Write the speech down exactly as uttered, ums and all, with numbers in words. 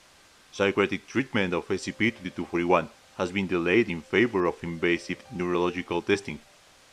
Psychiatric treatment of S C P two two four one has been delayed in favor of invasive neurological testing.